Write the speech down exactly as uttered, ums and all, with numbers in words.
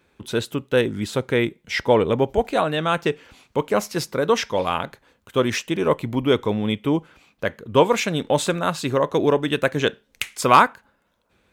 cestu tej vysokej školy. Lebo pokiaľ nemáte, pokiaľ ste stredoškolák, ktorý štyri roky buduje komunitu, tak dovršením osemnásť rokov urobíte také, že cvak